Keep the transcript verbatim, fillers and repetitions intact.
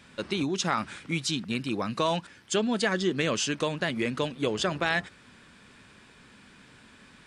第五场预计年底完工，周末假日没有施工，但员工有上班。